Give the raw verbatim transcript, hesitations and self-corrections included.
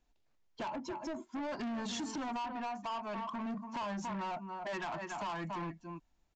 Ya açıkçası e, şu sıralar biraz daha böyle komik tarzına böyle sardım.